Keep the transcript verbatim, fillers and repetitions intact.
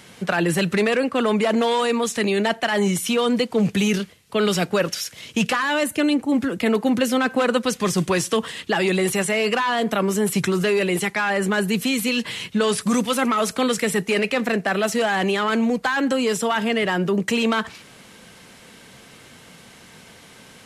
centrales. El primero, en Colombia no hemos tenido una tradición de cumplir con los acuerdos. Y cada vez que no, incumple, que no cumples un acuerdo, pues por supuesto la violencia se degrada, entramos en ciclos de violencia cada vez más difícil, los grupos armados con los que se tiene que enfrentar la ciudadanía van mutando y eso va generando un clima